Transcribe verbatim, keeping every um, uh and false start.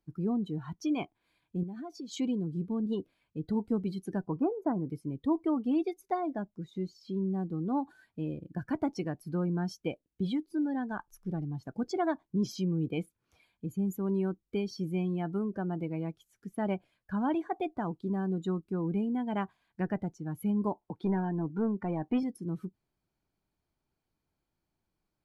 ひゃくよんじゅうはちねん、那覇市首里の義母に東京美術学校、現在のですね、東京芸術大学出身などの、えー、画家たちが集いまして、美術村が作られました。こちらが西向です。えー、戦争によって自然や文化までが焼き尽くされ、変わり果てた沖縄の状況を憂いながら、画家たちは戦後、沖縄の文化や美術の復